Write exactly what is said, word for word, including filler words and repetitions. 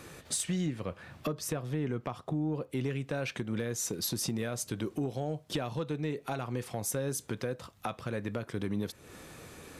Suivre, observer le parcours et l'héritage que nous laisse ce cinéaste de haut rang qui a redonné à l'armée française, peut-être après la débâcle de mille neuf cent